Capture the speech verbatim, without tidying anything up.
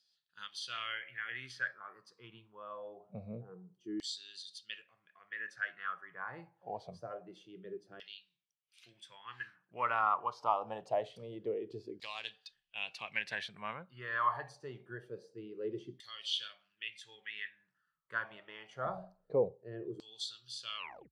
Um, so, you know, it is like it's eating well, mm-hmm. um, juices. It's med- I meditate now every day. Awesome. Started this year meditating full time. And what uh, what style of meditation are you doing? Just a guided uh, type meditation at the moment? Yeah, I had Steve Griffiths, the leadership coach, um, mentor me and gave me a mantra. Cool. And it was awesome. So